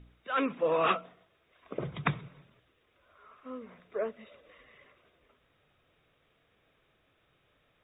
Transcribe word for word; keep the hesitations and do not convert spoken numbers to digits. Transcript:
Done for. Oh, brothers.